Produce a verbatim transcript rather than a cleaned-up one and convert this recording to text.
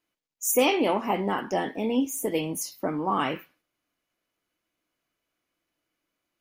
Samuel had not done any sittings from life.